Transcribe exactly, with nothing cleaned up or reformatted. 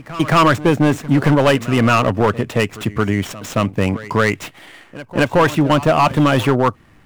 e-commerce business, you can relate to the amount of work it takes to produce something great. And of course, you want to optimize your work